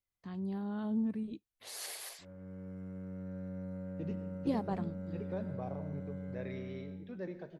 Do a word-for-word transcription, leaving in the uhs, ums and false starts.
Tanya ngeri. Jadi Ya, bareng. jadi kalian bareng gitu dari itu dari kaki